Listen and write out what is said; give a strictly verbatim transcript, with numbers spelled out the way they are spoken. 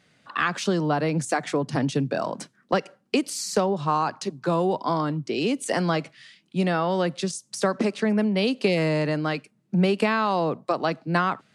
actually letting sexual tension build. Like, it's so hot to go on dates and like, you know, like just start picturing them naked and like make out, but like not